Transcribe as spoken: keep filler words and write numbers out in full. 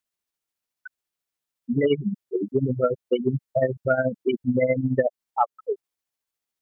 Named the university as well is named after.